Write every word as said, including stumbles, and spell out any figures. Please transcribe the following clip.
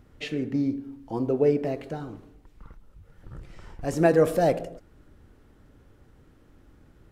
actually be on the way back down. As a matter of fact,